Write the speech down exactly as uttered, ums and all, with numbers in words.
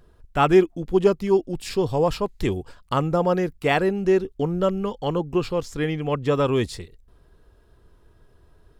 তাদের উপজাতীয় উৎস হওয়া সত্ত্বেও, আন্দামানের ক্যারেনদের অন্যান্য অনগ্রসর শ্রেণীর মর্যাদা রয়েছে।